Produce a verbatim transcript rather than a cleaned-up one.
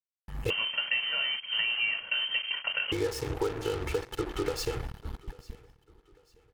Se encuentra en reestructuración.